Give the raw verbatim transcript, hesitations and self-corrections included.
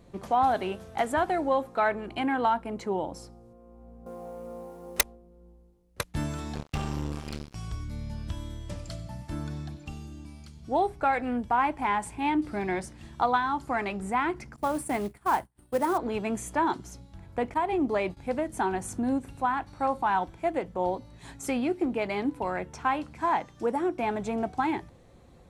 quality as other Wolf Garden interlocking tools. Wolf Garden bypass hand pruners allow for an exact close-in cut without leaving stumps. The cutting blade pivots on a smooth, flat profile pivot bolt, so you can get in for a tight cut without damaging the plant.